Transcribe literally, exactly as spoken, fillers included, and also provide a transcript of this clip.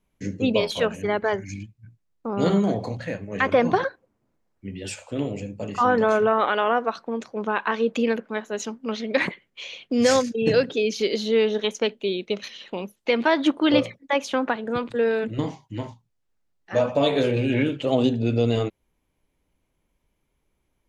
Je peux Oui, bien pas sûr, c'est parler. la base. je- Non, non, Oh. non, au contraire, moi, Ah, j'aime t'aimes pas. pas? Mais bien sûr que non, j'aime pas les Oh films là d'action. là, alors là, par contre, on va arrêter notre conversation. Non, je rigole. Non, mais ok, je, je, je respecte tes, tes préférences. T'aimes pas du coup les films Ouais. d'action, par exemple? euh, Non, non. Ah Bah, ouais. pareil, j'ai juste envie de donner un